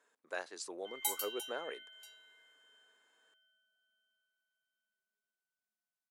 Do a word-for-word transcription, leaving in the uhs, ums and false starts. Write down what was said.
That is the woman who Herbert married.